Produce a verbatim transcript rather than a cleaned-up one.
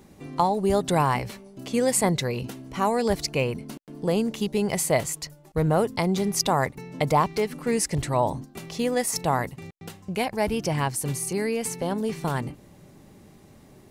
all-wheel drive, keyless entry, power liftgate, lane keeping assist, remote engine start, adaptive cruise control, keyless start. Get ready to have some serious family fun.